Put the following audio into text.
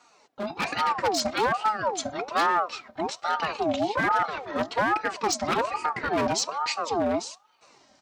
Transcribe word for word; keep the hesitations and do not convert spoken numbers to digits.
Um eine kurze Einführung zu der Welt und der Religion erwartung auf das dreifache Kommen des Menschensohnes